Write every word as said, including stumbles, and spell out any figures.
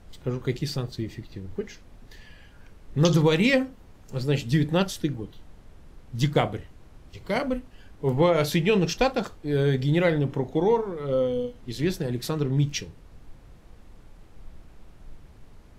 Скажу, какие санкции эффективны. Хочешь? На дворе, значит, девятнадцатый год. Декабрь. Декабрь. В Соединенных Штатах э, генеральный прокурор, э, известный Александр Митчелл.